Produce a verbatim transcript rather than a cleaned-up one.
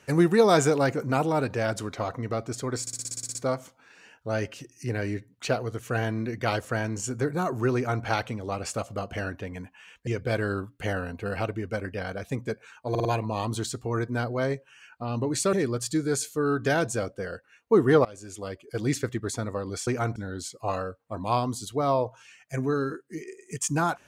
And we realized that like not a lot of dads were talking about this sort of stuff. Like, you know, you chat with a friend, guy friends, they're not really unpacking a lot of stuff about parenting and be a better parent or how to be a better dad. I think that a lot of moms are supported in that way. Um, but we started, hey, let's do this for dads out there. What we realize is like at least fifty percent of our listeners are, are moms as well. And we're, it's not